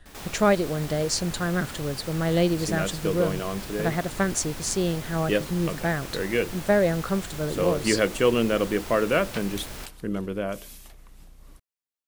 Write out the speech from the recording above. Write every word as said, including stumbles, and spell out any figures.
I tried it one day, some time afterwards, when my lady was out of the room, but I had a fancy for seeing how I yep. could move okay. about. Very good. And very uncomfortable it so was. So if you have children that'll be a part of that, then just remember that.